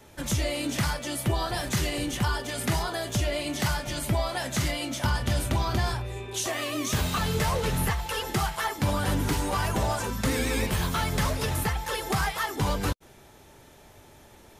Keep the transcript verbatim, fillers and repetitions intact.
Change, I just wanna change, I just wanna change, I just wanna change, I just wanna change. I know exactly what I want and who I wanna be. I know exactly why I want.